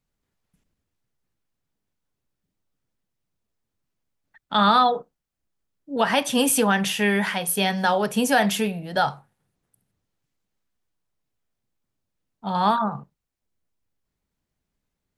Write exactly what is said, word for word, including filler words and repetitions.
啊，我还挺喜欢吃海鲜的，我挺喜欢吃鱼的。哦